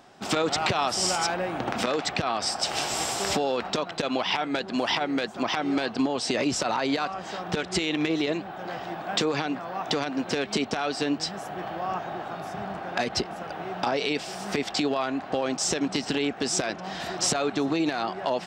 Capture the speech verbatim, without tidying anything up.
Vote cast. Vote cast for Doctor Muhammad Muhammad Muhammad Morsi Isa Al-Ayat, thirteen million two hundred thirty thousand, that is fifty-one point seven three percent. So the winner of